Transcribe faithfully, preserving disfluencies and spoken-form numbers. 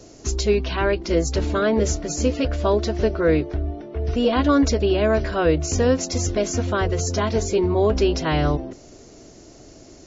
two characters define the specific fault of the group. The add-on to the error code serves to specify the status in more detail.